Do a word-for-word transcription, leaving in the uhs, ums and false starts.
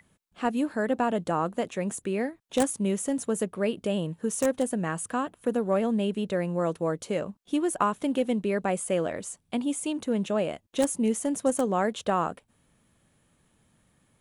Have you heard about a dog that drinks beer? Just Nuisance was a Great Dane who served as a mascot for the Royal Navy during World War Two. He was often given beer by sailors, and he seemed to enjoy it. Just Nuisance was a large dog.